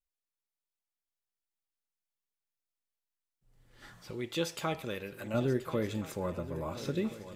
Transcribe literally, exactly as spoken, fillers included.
So we just calculated another equation for the velocity.